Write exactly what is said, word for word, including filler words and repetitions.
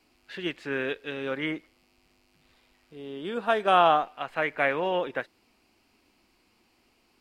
手術より夕拝が再開をいたします。